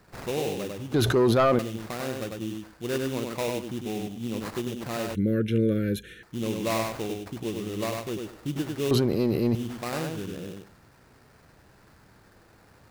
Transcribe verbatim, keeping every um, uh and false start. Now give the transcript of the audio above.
goal. Like, he just goes out and he finds, like, the, whatever you want to call the people, you know, stigmatized, marginalized, you know, lost souls, people that are lost souls. He just goes in and, and he finds them, man.